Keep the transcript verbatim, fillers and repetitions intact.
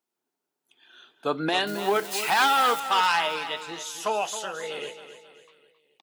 The men were terrified at his sorcery.